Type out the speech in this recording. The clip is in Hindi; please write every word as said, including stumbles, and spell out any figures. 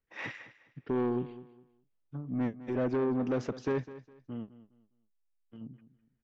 तो मे- मेरा जो मतलब सबसे हम्म, हम्म,